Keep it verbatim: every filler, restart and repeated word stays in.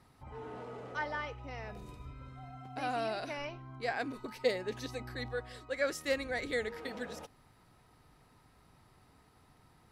I like him. Is uh, he okay? Yeah, I'm okay. There's just a creeper. Like I was standing right here and a creeper just